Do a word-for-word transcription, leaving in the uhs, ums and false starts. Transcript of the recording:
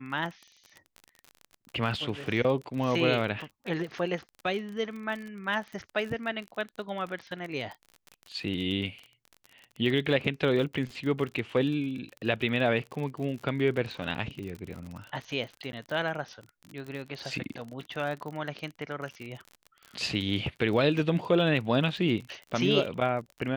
más... ¿Qué más sufrió como sí, por ahora? El, fue el Spider-Man más Spider-Man en cuanto como a personalidad. Sí. Yo creo que la gente lo vio al principio porque fue el, la primera vez como que hubo un cambio de personaje, yo creo nomás. Así es, tiene toda la razón. Yo creo que eso sí. afectó mucho a cómo la gente lo recibió. Sí, pero igual el de Tom Holland es bueno, sí. Para sí. mí va, va primero